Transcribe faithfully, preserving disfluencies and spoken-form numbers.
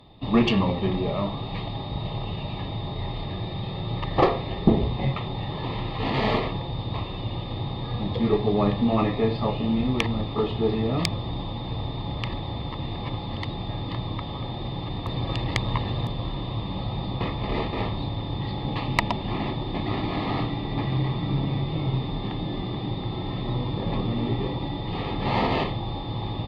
original video. My beautiful wife Monica is helping me with my first video.